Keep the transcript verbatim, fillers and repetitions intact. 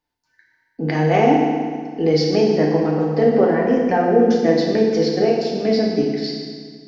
Galè l'esmenta com a contemporani d'alguns dels metges grecs més antics.